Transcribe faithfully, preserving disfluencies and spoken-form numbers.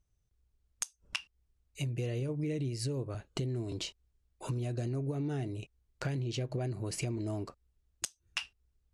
Embeera y'obwire ah'izooba tenungi. Omuyaga n'ogw'amaani kandi nihaija kuba nihoosya munonga.